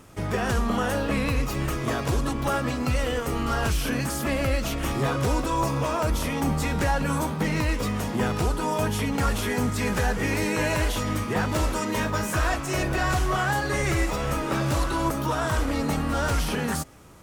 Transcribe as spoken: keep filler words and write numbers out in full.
молить, я буду пламенем наших свеч, я буду очень тебя любить, я буду очень-очень тебя беречь, я буду небо за тебя молить, я буду пламенем наших свеч.